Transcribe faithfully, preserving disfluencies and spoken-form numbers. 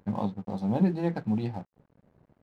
فاهم قصدك آه، زمان الدنيا كانت مريحة.